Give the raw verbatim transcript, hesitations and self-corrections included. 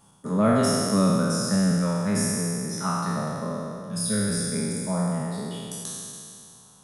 The largest club at Stanwell High School is Optimal Club, a service-based organization.